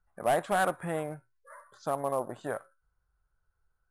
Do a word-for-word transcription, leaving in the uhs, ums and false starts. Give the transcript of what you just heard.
If I try to ping someone over here,